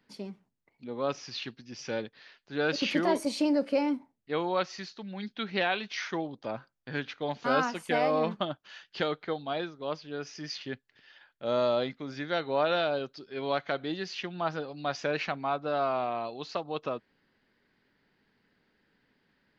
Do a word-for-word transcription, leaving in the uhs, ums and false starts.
Eu gosto desse tipo de série. Tu já E tu tá assistiu? assistindo o quê? Eu assisto muito reality show, tá? Eu te Ah, confesso que é o, sério? que é o que eu mais gosto de assistir. Ah, inclusive agora eu, t- eu acabei de assistir uma, uma série chamada O Sabotador.